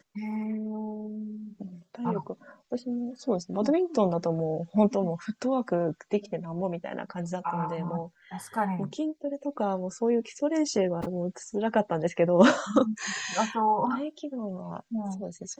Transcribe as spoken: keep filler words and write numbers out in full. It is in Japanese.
へえ。体あ、力、私もそうですね。バドミントンだともう、本当もうフットワークできてなんぼみたいな感じだったので、あもあ、確かう、もうに。筋トレとか、もうそういう基礎練習はもう辛かったんですけど、うん、あと、体機能は、うん。そうですね。